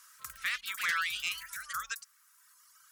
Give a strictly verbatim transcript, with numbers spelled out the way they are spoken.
February eighth through the